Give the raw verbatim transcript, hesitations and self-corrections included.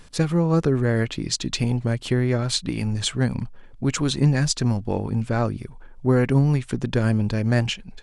Several other rarities detained my curiosity in this room, which was inestimable in value, were it only for the diamond I mentioned.